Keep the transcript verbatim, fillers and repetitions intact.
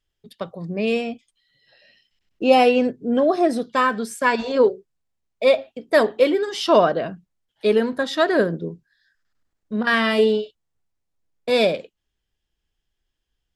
para comer. E aí, no resultado, saiu. É, então, ele não chora, ele não tá chorando, mas é,